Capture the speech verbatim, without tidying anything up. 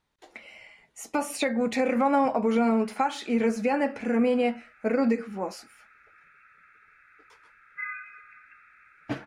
"Spostrzegł czerwoną, oburzoną twarz i rozwiane promienie rudych włosów."